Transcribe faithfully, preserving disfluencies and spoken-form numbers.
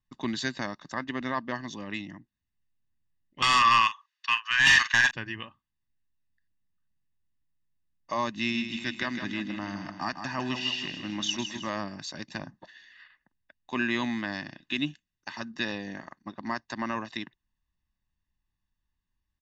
كنا ساعتها كانت عندي بقى نلعب بيها واحنا صغيرين يا عم. اه اه طب ايه حكايتها دي بقى؟ اه دي دي كانت جامدة دي، ده انا قعدت احوش من مصروفي بقى ساعتها كل يوم آه، جنيه لحد آه، ما جمعت تمنها ورحت جبت.